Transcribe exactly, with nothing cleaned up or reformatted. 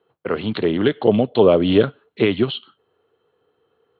Pero es increíble cómo todavía ellos